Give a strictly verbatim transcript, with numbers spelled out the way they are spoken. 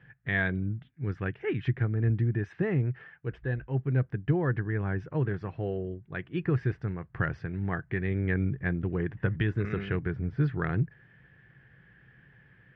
and was like, hey, you should come in and do this thing, which then opened up the door to realize, oh, there's a whole like ecosystem of press and marketing and, and the way that the business mm. of show business is run.